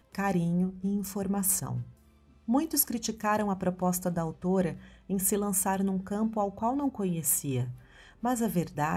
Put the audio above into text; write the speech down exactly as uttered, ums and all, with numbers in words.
carinho e informação. Muitos criticaram a proposta da autora em se lançar num campo ao qual não conhecia, mas a verdade